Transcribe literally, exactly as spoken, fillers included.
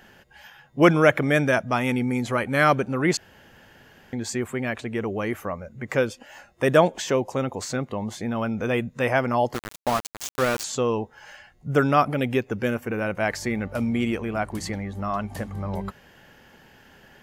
Wouldn't recommend that by any means right now, but in the research to see if we can actually get away from it, because they don't show clinical symptoms, you know, and they, they have an altered response to stress, so they're not going to get the benefit of that vaccine immediately like we see in these non-temperamental